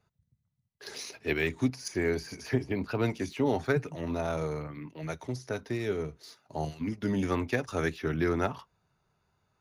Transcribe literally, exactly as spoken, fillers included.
Et beh, écoute, c'est, heu, c'est c'est une très bonne question. En fait, on a, hem, on a constaté, heu, en août deux mille vingt-quatre avec, heu, Léonard